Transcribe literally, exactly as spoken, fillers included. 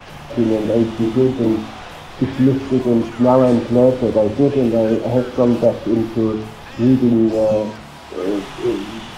Singen, weil sie gut und lustig and smart and glad that I did, and I have gone back into reading uh, uh,